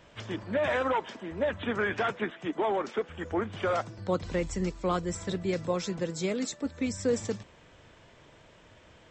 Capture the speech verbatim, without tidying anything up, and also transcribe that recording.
neevropski, necivilizacijski govor srpskih političara. Potpredsjednik vlade Srbije Božidar Đelić potpisuje se